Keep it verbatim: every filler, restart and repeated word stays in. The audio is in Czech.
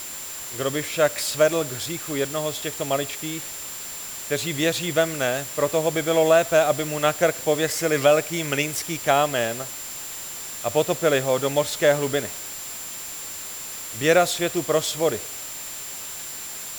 Kdo by však svedl k hříchu jednoho z těchto maličkých, kteří věří ve mne, pro toho by bylo lépe, aby mu na krk pověsili velký mlýnský kámen a potopili ho do mořské hlubiny. Věra světu pro svody.